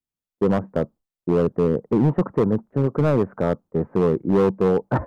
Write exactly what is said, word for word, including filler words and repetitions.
出ましたって言われて、え、飲食店めっちゃ良くないですかってすごい言おうと